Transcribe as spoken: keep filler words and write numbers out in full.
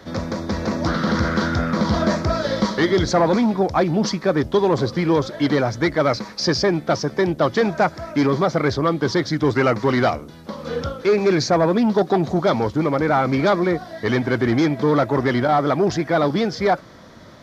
En el Sábado-Domingo hay música de todos los estilos y de las décadas sesenta, setenta, ochenta y los más resonantes éxitos de la actualidad. En el Sábado-Domingo conjugamos de una manera amigable el entretenimiento, la cordialidad, la música, la audiencia